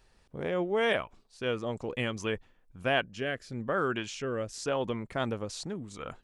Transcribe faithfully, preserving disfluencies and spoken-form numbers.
"Well, well," says Uncle Emsley, "that Jackson Bird is sure a seldom kind of a snoozer."